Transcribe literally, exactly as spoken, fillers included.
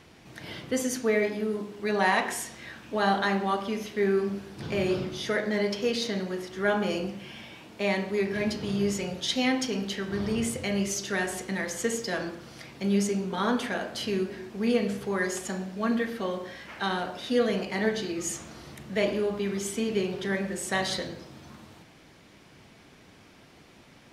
This is where you relax while I walk you through a short meditation with drumming, and we're going to be using chanting to release any stress in our system and using mantra to reinforce some wonderful uh, healing energies that you will be receiving during the session.